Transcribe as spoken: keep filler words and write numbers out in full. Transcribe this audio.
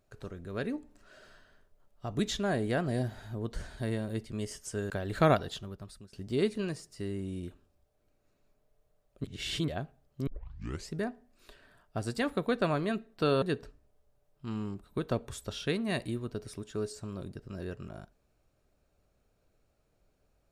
который говорил, обычно я на вот эти месяцы такая лихорадочна в этом смысле деятельности и щеня себя, а затем в какой-то момент будет какое-то опустошение, и вот это случилось со мной где-то, наверное,